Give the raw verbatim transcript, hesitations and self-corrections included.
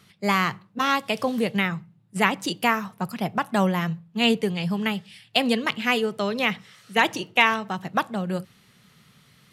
là ba cái công việc nào giá trị cao và có thể bắt đầu làm ngay từ ngày hôm nay. Em nhấn mạnh hai yếu tố nha, giá trị cao và phải bắt đầu được.